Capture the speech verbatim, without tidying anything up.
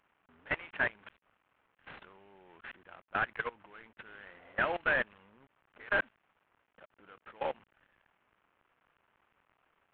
many times. So should have that girl going to hell then? Okay then. Up to the prom.